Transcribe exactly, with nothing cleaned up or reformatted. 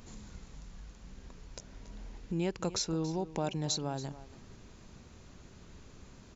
нет как своего парня звали